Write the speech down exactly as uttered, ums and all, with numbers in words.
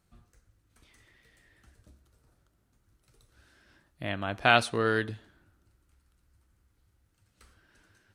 And my password